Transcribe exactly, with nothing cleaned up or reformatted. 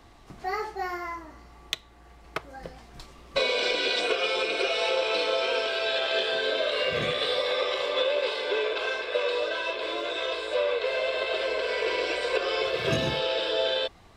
Papa.